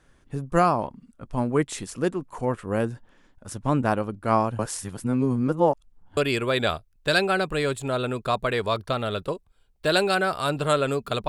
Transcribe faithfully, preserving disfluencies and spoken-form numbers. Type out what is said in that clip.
His brow, upon which his little court read, as upon that of a god, was ఇరవైన తెలంగాణ ప్రయోజనాలను కాపాడే వాగ్దానాలతో తెలంగాణ ఆంధ్రాలను కలప